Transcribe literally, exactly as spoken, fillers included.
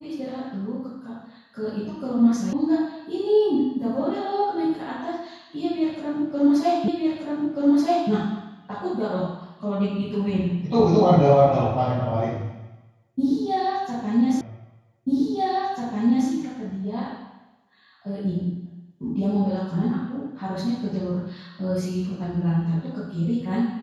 Istirahat dulu ke ka ke itu ke rumah saya, "Oh enggak, ini nggak boleh loh ke naik ke atas, iya biar ke rum ke rumah saya iya biar ke rum ke rumah saya." Nah, takut nggak loh kalau digituin? Itu itu warga-warga lokal yang nawarin? Iya, katanya sih iya, katanya sih kata dia, eee, in dia mau belok kanan, aku harusnya ke jalur, eee, si hutan belantara tuh ke kiri kan.